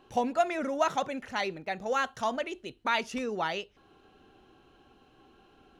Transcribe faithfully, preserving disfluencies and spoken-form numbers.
ผมก็ไม่รู้ว่าเขาเป็นใครเหมือนกันเพราะว่าเขาไม่ได้ติดป้ายชื่อไว้